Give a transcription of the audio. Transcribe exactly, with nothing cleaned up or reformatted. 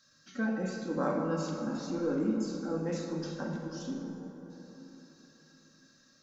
Que és trobar una separació de dits el més constant possible.